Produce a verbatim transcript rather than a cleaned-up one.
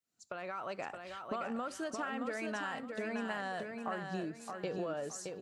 But I got like a, but I got like well, a, most of the time during that, during that, during our youth, our it was, it